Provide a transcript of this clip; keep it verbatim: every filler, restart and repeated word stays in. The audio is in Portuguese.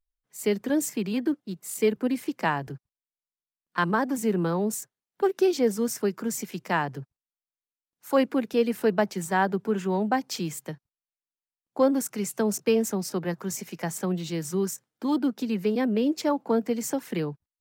ser transferido e ser purificado. Amados irmãos, por que Jesus foi crucificado? Foi porque ele foi batizado por João Batista. Quando os cristãos pensam sobre a crucificação de Jesus, tudo o que lhe vem à mente é o quanto ele sofreu.